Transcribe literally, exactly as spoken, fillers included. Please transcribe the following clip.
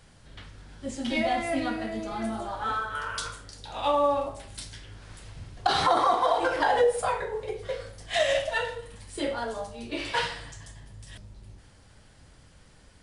This is the Yay. best thing I've ever done in my life. Oh. Oh, that is so weird. Sim, I love you.